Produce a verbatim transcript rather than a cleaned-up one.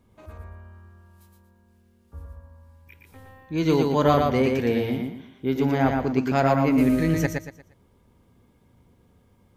ये जो ऊपर आप देख रहे हैं, ये जो मैं आपको दिखा रहा हूँ, ये मीटरिंग सेक्शन